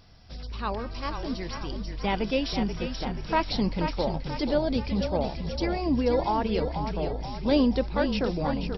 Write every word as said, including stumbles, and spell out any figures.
power passenger seat, navigation system, traction control, stability control, steering wheel audio controls, lane departure warning,